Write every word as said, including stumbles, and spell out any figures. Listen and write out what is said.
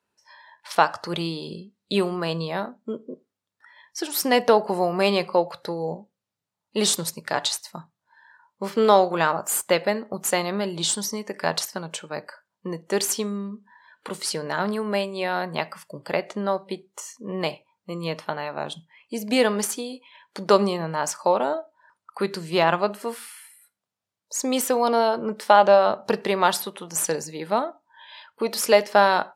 фактори и умения. Всъщност не е толкова умения, колкото личностни качества. В много голяма степен оценяме личностните качества на човек. Не търсим професионални умения, някакъв конкретен опит. Не, не ни е това най-важно. Избираме си подобни на нас хора, които вярват в смисъла на, на това да предприемачеството да се развива, които след това